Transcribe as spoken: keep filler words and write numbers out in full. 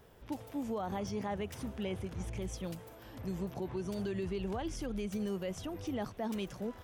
Pour pouvoir agir avec souplesse et discrétion, nous vous proposons de lever le voile sur des innovations qui leur permettront